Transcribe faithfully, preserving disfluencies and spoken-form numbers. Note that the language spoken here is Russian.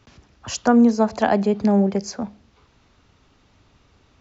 что мне завтра одеть на улицу